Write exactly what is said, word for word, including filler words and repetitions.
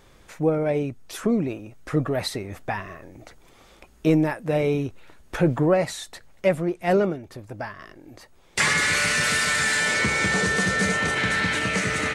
were a truly progressive band in that they progressed every element of the band.